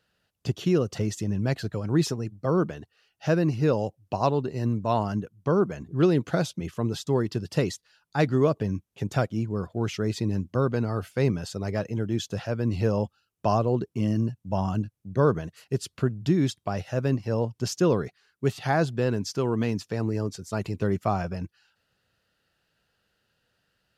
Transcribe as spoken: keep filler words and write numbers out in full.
tequila tasting in Mexico, and recently bourbon. Heaven Hill Bottled in Bond Bourbon really impressed me from the story to the taste. I grew up in Kentucky where horse racing and bourbon are famous, and I got introduced to Heaven Hill Bottled in Bond Bourbon. It's produced by Heaven Hill Distillery, which has been and still remains family owned since nineteen thirty-five. And